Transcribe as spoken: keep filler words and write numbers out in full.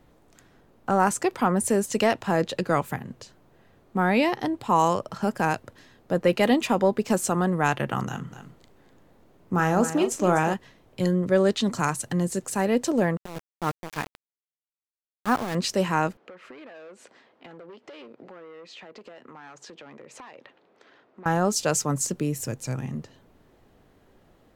Alaska promises to get Pudge a girlfriend. Maria and Paul hook up, but they get in trouble because someone ratted on them. Miles, Miles meets Laura in religion class and is excited to learn from Doctor Hyde. At lunch, they have burritos, and the weekday warriors try to get Miles to join their side. Miles just wants to be Switzerland.